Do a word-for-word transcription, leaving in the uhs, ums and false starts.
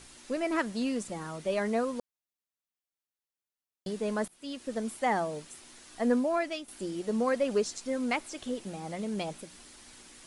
Women have views now. They are no longer... They must see for themselves. And the more they see, the more they wish to domesticate man and emancipate.